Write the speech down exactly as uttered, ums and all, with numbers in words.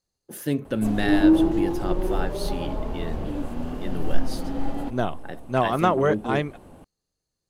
think the Mavs will be a top five seed in in the West. No, I, no, I I'm not worried. I'm